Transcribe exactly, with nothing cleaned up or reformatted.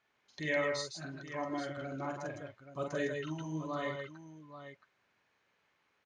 tears and pomegranate, but I do like